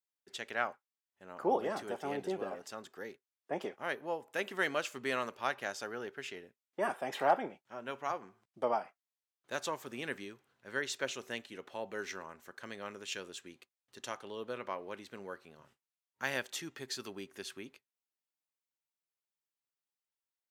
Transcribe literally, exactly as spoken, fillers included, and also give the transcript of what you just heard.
check it out. And I'll, cool, I'll yeah, definitely do well. that. It sounds great. Thank you. All right, well, thank you very much for being on the podcast. I really appreciate it. Yeah, thanks for having me. Uh, no problem. Bye-bye. That's all for the interview. A very special thank you to Paul Bergeron for coming onto the show this week to talk a little bit about what he's been working on. I have two picks of the week this week.